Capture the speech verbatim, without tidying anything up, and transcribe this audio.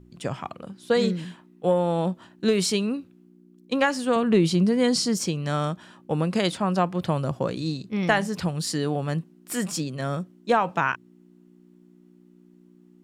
就好了。所以我旅行应该是说旅行这件事情呢，我们可以创造不同的回忆、嗯、但是同时我们自己呢要把